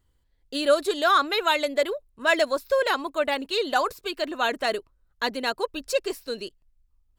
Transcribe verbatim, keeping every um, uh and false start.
ఈ రోజుల్లో అమ్మేవాళ్ళందరూ వాళ్ళ వస్తువులు అమ్ముకోటానికి లౌడ్ స్పీకర్లు వాడతారు, అది నాకు పిచ్చెక్కిస్తుంది.